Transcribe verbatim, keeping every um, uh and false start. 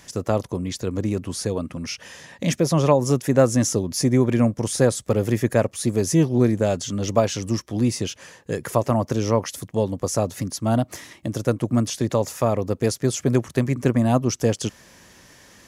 esta tarde com a ministra Maria do Céu Antunes. A Inspeção-Geral das Atividades em Saúde decidiu abrir um processo para verificar possíveis irregularidades nas baixas dos polícias que faltaram a três jogos de futebol no passado fim de semana. Entretanto, o Comando Distrital de Faro da P S P suspendeu por tempo indeterminado os testes